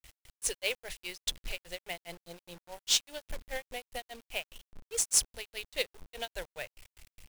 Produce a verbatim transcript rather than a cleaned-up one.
So they refused to pay their men anymore. She was prepared to make them pay. He's completely too, in other ways.